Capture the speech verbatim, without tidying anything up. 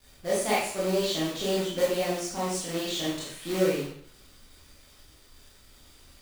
This explanation changed Vivian's consternation to fury.